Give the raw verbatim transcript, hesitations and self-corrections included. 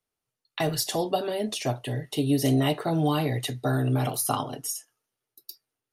I was told by my instructor to use a nichrome wire to burn metal solids.